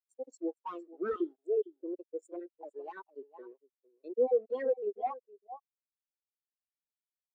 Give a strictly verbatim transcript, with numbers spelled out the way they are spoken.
Since you'll find a way to make this life as reality for you, and you'll never be wrong.